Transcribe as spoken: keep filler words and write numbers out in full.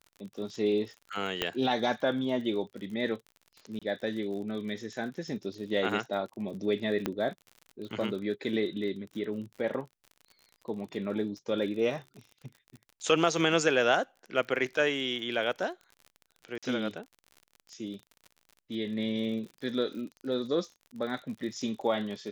Entonces, Ah, ya. la gata mía llegó primero. Mi gata llegó unos meses antes, entonces ya ella Ajá. estaba como dueña del lugar. Entonces, Ujú. cuando vio que le, le metieron un perro, como que no le gustó la idea. ¿Son más o menos de la edad, la perrita y, y la gata? ¿Perrita y la Sí, gata? sí. Tiene, pues lo- los dos van a cumplir cinco años